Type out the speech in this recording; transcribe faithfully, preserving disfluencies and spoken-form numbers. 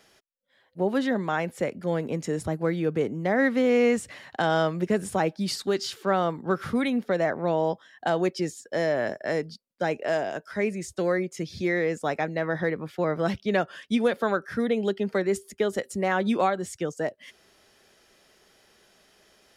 What was your mindset going into this? Like, were you a bit nervous? Um, because it's like you switched from recruiting for that role, uh, which is uh, a, like a, a crazy story to hear. Is like, I've never heard it before. Of like, you know, you went from recruiting looking for this skill set to now you are the skill set.